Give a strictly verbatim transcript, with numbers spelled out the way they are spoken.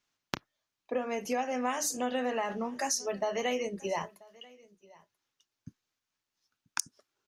Prometió además no revelar nunca su verdadera identidad.